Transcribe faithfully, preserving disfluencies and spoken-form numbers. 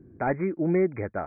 ताजी उमेद घेता.